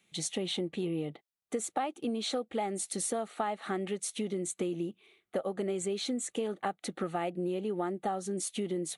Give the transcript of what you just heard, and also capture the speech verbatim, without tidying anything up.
registration period. Despite initial plans to serve five hundred students daily, the organization scaled up to provide nearly one thousand students